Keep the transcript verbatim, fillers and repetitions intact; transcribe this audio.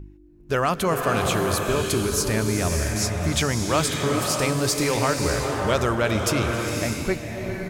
Their outdoor furniture is built to withstand the elements, featuring rust-proof stainless steel hardware, weather-ready teak, and quick